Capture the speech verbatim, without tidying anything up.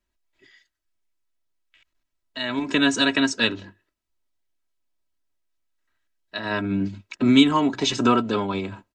آه، ممكن أسألك أنا سؤال؟ آم، مين هو مكتشف الدورة الدموية؟